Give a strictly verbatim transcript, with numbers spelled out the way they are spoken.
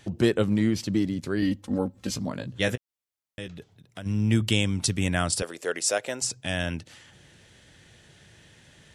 bit of news to be at E three, we're disappointed. Yeah, they had a new game to be announced every thirty seconds, and